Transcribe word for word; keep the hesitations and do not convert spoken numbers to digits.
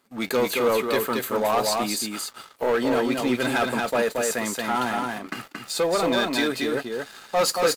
we go we through, go through different, different velocities, velocities, or, you know, or, you we know, can we even can have them play at the same time. time. So what so I'm going to do here, here, I'll just click